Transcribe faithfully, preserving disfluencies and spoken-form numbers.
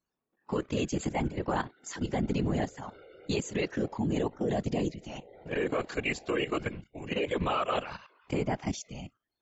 곧 대제사장들과 서기관들이 모여서 예수를 그 공회로 끌어들여 이르되 내가 그리스도이거든 우리에게 말하라. 대답하시되